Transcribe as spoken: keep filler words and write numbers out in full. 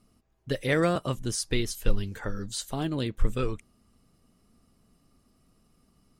The era of the space-filling curves finally provoked